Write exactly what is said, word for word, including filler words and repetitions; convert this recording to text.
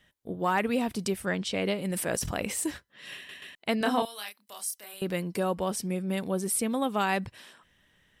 why do we have to differentiate it in the first place? And the whole like boss babe and girl boss movement was a similar vibe.